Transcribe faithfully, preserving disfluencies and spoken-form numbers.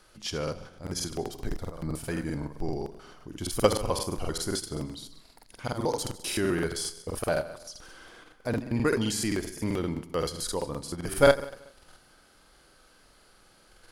feature, and this is what was picked up in the Fabian report, which is first-past the post systems, have lots of curious effects. And in Britain, you see this England versus Scotland. So the effect